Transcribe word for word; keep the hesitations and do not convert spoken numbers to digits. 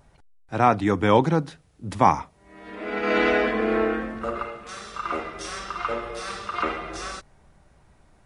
Radio Beograd dva.